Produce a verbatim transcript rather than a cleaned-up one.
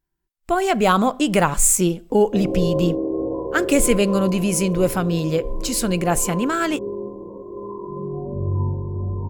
Poi abbiamo i grassi o lipidi, anche se vengono divisi in due famiglie. Ci sono i grassi animali